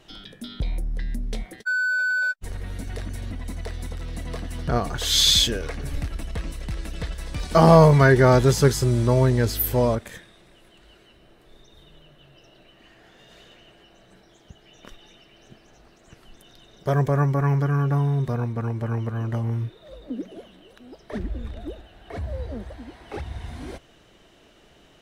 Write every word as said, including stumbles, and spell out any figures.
Oh shit. Oh my god, this looks annoying as fuck. Ba-dum, ba-dum, ba-dum, ba-dum, ba-dum, ba-dum, ba-dum, ba-dum, ba-dum.